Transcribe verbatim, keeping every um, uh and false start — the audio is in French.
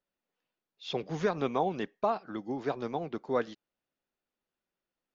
Son gouvernement n'est pas le gouvernement de coalition.